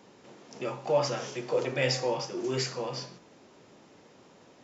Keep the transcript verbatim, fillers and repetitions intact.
your course ah the co~ the best course the worst course